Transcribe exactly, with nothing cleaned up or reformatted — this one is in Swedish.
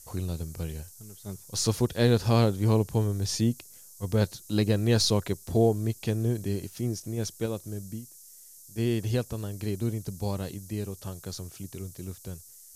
skillnaden börjar. hundra procent. Och så fort Elliot hör att vi håller på med musik och börjat lägga ner saker på micken nu, det finns nedspelat med beat, det är en helt annan grej. Då är det inte bara idéer och tankar som flyter runt i luften.